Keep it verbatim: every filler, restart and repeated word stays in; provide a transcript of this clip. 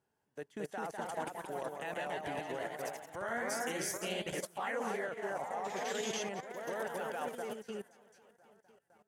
The two thousand twenty-four M L B Draft. Burns is in his final year of arbitration, worth about fifteen